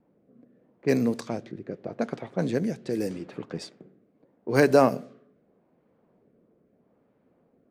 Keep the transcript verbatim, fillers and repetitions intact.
كاين النطقات اللي كتعطى كتعطى لجميع التلاميذ في القسم، وهذا